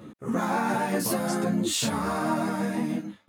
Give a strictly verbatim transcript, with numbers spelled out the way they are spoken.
Rise and shine.